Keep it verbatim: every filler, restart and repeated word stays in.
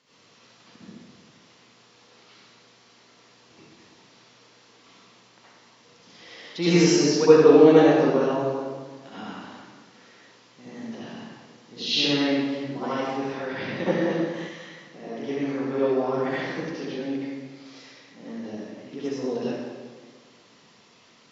Jesus is with the woman at the well, uh, and uh, is sharing life with her, uh, giving her real water to drink, and uh, he gives a little